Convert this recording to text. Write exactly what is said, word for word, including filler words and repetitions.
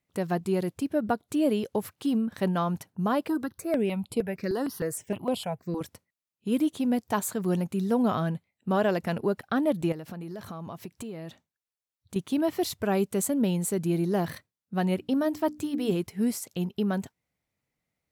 wat deur 'n tipe bakterie of kiem genaamd Mycobacterium tuberculosis veroorsaak word. Hierdie kieme tas gewoonlik die longe aan, maar hulle kan ook ander dele van die liggaam affekteer. Die kieme versprei tussen mense deur die lug, wanneer iemand wat T B het hoes en iemand